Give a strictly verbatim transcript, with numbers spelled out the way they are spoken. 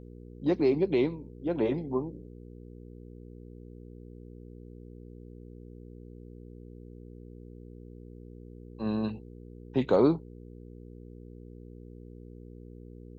Dứt điểm, dứt điểm, dứt điểm vững. Ừ, thi cử.